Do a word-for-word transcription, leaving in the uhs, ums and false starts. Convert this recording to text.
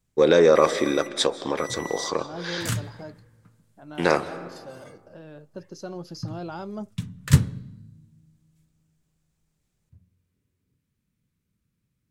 ولا يرى في اللابتوب مرة أخرى. انا عايز اقول لك على حاجه. انا نعم. كنت في آه، تالتة ثانوي في الثانويه العامه.